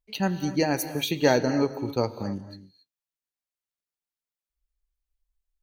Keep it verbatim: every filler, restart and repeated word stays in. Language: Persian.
کم دیگه از پشت گردن رو کوتاه کنید.